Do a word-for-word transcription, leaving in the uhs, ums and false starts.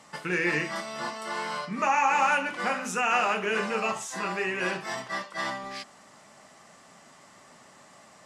Flick. Man kann sagen, was man will.